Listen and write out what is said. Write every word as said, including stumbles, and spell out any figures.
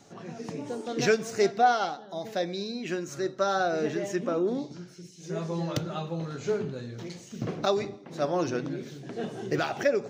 Je ne serai pas en famille, je ne serai pas, euh, je ne sais pas où. C'est avant, avant le jeûne d'ailleurs. Ah oui, c'est avant le jeûne. Et bien après le